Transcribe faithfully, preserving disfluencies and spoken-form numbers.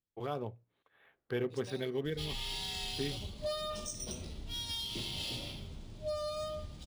Abogado, pero, pues, en el gobierno sí.